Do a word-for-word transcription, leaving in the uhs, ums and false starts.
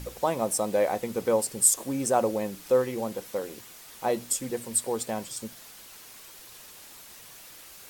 playing on Sunday, I think the Bills can squeeze out a win thirty-one to thirty. I had two different scores down just in